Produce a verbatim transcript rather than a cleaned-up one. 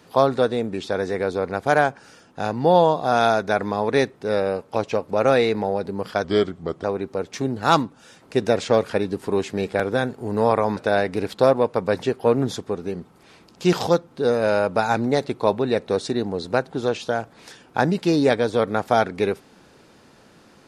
قول دادیم بیشتر از یک هزار نفره. ما در مورد قاچاقبرای مواد مخدر به طور پرچون هم که در شهر خرید و فروش میکردن اونا را گرفتار و به بنچه قانون سپردیم که خود به امنیت کابل یک تاثیر مثبت گذاشته. امی که یک هزار نفر گرفت